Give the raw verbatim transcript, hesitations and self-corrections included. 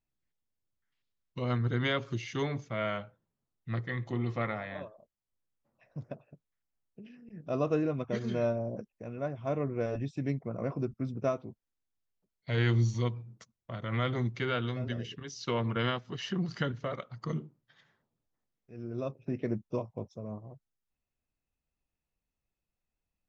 وقام رميها في وشهم فالمكان كله فرقع يعني. اه. اللقطه دي لما كان كان رايح يحرر جيسي بينكمان او ياخد الفلوس بتاعته. ايوه بالظبط، فرمى لهم كده قال لا لهم دي لا، مش ميسي، وقام رميها في وشهم المكان فرقع كله. اللقطه دي كانت تحفه بصراحه.